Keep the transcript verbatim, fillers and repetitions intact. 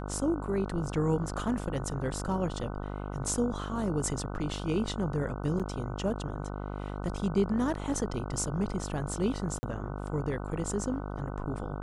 So great was Jerome's confidence in their scholarship, and so high was his appreciation of their ability and judgment, that he did not hesitate to submit his translations to them for their criticism and approval.